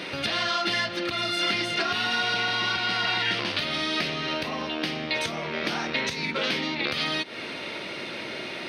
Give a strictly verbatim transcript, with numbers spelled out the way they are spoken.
Down at the grocery store. Talk like a T-bird.